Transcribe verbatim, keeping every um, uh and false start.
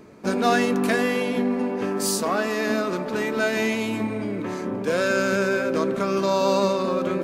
The night came silently lane, dead on Culloden.